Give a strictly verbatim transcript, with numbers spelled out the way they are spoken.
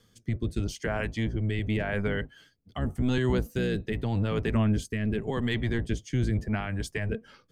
people to the strategy who maybe either aren't familiar with it, they don't know it, they don't understand it, or maybe they're just choosing to not understand it.